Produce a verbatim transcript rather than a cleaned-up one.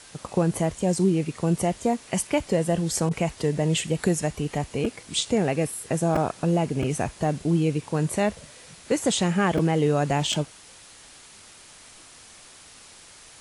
a koncertje, az újévi koncertje. Ezt kétezer-huszonkettőben is ugye közvetítették, és tényleg ez, ez a, a legnézettebb újévi koncert. Összesen három előadása